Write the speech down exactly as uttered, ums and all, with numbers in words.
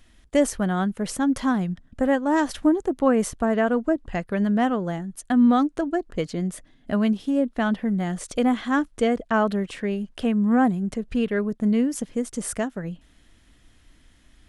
This went on for some time, but at last one of the boys spied out a woodpecker in the meadowlands among the wood pigeons, and when he had found her nest in a half-dead alder tree, came running to Peter with the news of his discovery.